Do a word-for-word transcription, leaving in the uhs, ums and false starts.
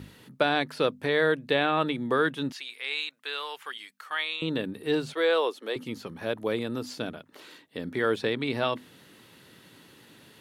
backs a pared-down emergency aid bill for Ukraine, and Israel is making some headway in the Senate. N P R's Amy Held.